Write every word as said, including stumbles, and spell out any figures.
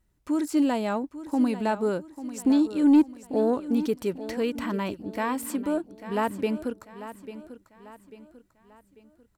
पुर जिल्लायाव खमैब्लाबो स्नि इउनिट अ' निगेटिभ थै थानाय गासिबो ब्लाड बेंकफोरखौ